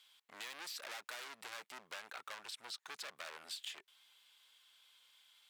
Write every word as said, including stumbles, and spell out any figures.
میٲنِس علاقایی دِہاتی بیٚنٛک اکاونٹَس منٛز کۭژاہ بیلنس چھِ؟